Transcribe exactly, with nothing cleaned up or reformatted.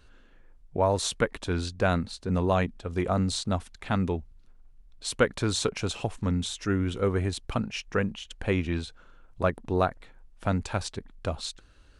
while spectres danced in the light of the unsnuffed candle, spectres such as Hoffman strews over his punch-drenched pages like black, fantastic dust.